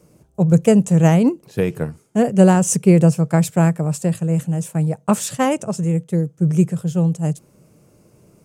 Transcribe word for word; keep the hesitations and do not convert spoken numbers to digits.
op bekend terrein. Zeker. De laatste keer dat we elkaar spraken was ter gelegenheid van je afscheid als directeur publieke gezondheid